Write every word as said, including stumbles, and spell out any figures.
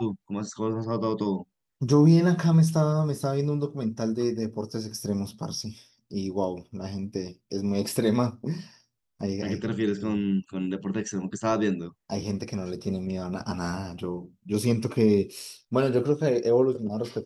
tú? ¿Cómo has, cómo has pasado todo? Yo bien acá me estaba, me estaba viendo un documental de, de deportes extremos, parce. Y wow, la gente es muy extrema. Hay, ¿A qué hay te gente refieres que, con, con deporte extremo que estabas viendo? hay gente que no le tiene miedo a, na- a nada. Yo, yo siento que, bueno, yo creo que he evolucionado respecto